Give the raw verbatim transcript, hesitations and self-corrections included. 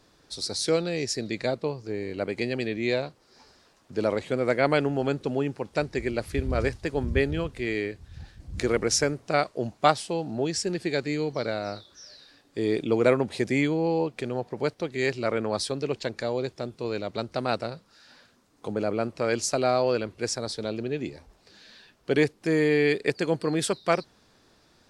Asociaciones y sindicatos de la pequeña minería de la región de Atacama en un momento muy importante, que es la firma de este convenio que, que representa un paso muy significativo para eh, lograr un objetivo que nos hemos propuesto, que es la renovación de los chancadores tanto de la planta Mata como de la planta del Salado de la Empresa Nacional de Minería. Pero este, este compromiso es parte